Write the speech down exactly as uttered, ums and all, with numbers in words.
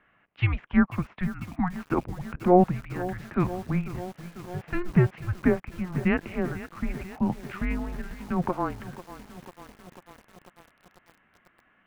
Jimmy Scarecrow stood in the corner stubble with the doll baby under his coat, waiting. Soon Betsy was back again with Aunt Hannah's crazy quilt trailing in the snow behind her.